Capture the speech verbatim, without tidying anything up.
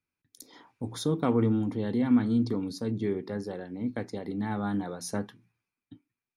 Okusooka buli muntu yali amanyi nti omusajja oyo tazaala naye kati alina abaana basatu.